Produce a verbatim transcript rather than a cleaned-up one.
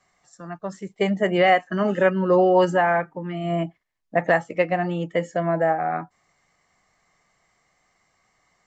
una consistenza diversa, non granulosa come la classica granita, insomma, da